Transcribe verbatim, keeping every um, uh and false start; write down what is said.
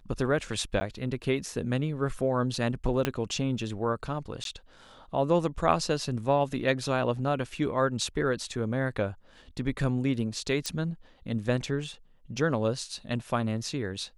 but the retrospect indicates that many reforms and political changes were accomplished. Although the process involved the exile of not a few ardent spirits to America to become leading statesmen, inventors, journalists, and financiers.